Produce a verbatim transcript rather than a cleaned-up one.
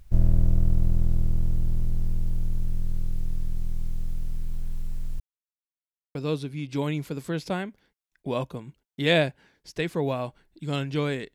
For those of you joining for the first time, welcome. Yeah, stay for a while. You're going to enjoy it.